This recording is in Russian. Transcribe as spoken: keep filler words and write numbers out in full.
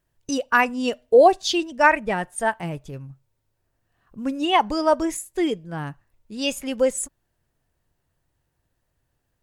и они очень гордятся этим. Мне было бы стыдно, если бы